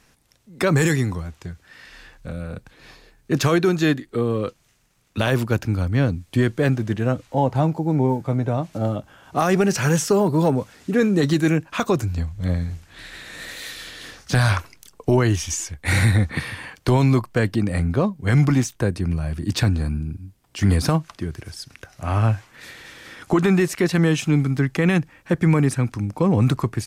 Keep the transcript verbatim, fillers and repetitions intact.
매력인 것 같아요. 어, 저희도 이제 어, 라이브 같은 거 하면 뒤에 밴드들이랑 어 다음 곡은 뭐 갑니다. 어, 아 이번에 잘했어. 그거 뭐 이런 얘기들을 하거든요. 네. 자, 오에이시스 Don't Look Back in Anger 웸블리 스타디움 라이브 이천 년 중에서 띄워드렸습니다. 아, 골든디스크에 참여해 주시는 분들께는 해피머니 상품권, 원두커피